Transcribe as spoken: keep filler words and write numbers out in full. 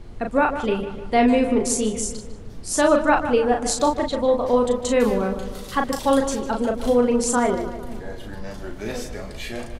Abruptly, their movement ceased, so abruptly that the stoppage of all the ordered turmoil had the quality of an appalling silence. You guys remember this, don't you?